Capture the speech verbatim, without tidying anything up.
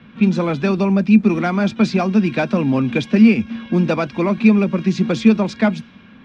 Fins a les deu del matí, programa especial dedicat al món casteller. Un debat col·loqui amb la participació dels caps